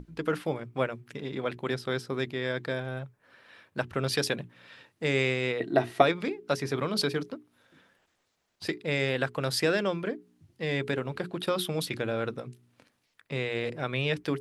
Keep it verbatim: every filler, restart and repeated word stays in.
de perfume. Bueno, que igual curioso eso de que acá las pronunciaciones. Eh, las cinco B, así se pronuncia, ¿cierto? Sí, eh, las conocía de nombre, eh, pero nunca he escuchado su música, la verdad. Eh, a mí este